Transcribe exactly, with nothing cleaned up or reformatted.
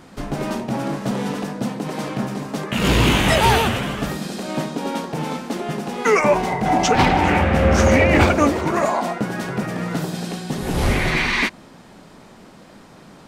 부처님께 귀의하는구나.